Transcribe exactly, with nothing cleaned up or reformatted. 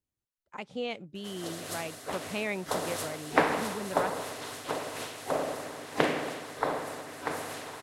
I can't be like preparing to get ready when the rest